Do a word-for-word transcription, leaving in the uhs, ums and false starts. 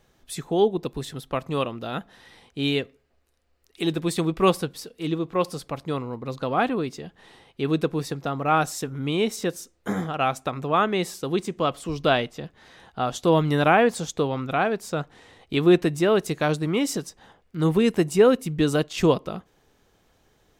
психологу, допустим, с партнером, да, и или, допустим, вы просто, или вы просто с партнером разговариваете, и вы, допустим, там раз в месяц, раз там два месяца, вы типа обсуждаете, что вам не нравится, что вам нравится, и вы это делаете каждый месяц, но вы это делаете без отчета.